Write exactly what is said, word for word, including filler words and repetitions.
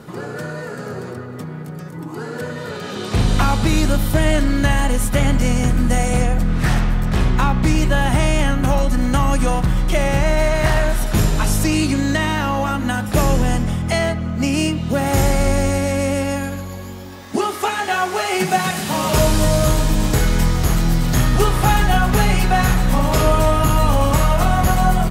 I'll be the friend that is standing there. I'll be the hand holding all your cares. I see you now, I'm not going anywhere. We'll find our way back home. We'll find our way back home.